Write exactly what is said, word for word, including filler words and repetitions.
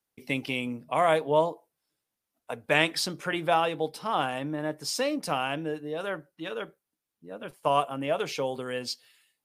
thinking, all right, well, I banked some pretty valuable time. And at the same time, the, the other, the other, the other thought on the other shoulder is,